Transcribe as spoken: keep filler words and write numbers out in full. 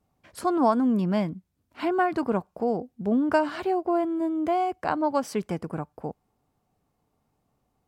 손원웅님은 할 말도 그렇고 뭔가 하려고 했는데 까먹었을 때도 그렇고